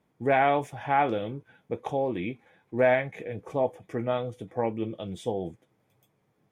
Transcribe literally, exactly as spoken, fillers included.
Ralph Hallam, Macaulay, Rank and Klopp pronounced the problem unsolved.